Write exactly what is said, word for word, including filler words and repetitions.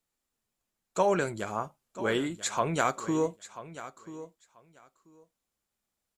高粱蚜为常蚜科常蚜科